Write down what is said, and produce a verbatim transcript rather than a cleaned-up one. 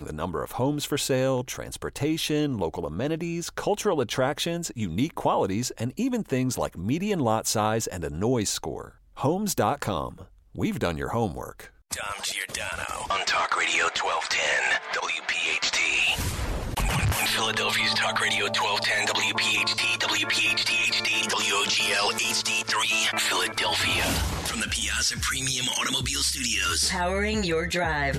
The number of homes for sale, transportation, local amenities, cultural attractions, unique qualities, and even things like median lot size and a noise score. Homes dot com. We've done your homework. Dom Giordano on Talk Radio twelve ten W P H T. Philadelphia's Talk Radio twelve ten W P H T, W P H T H D, W O G L H D three, Philadelphia. From the Piazza Premium Automobile Studios. Powering your drive.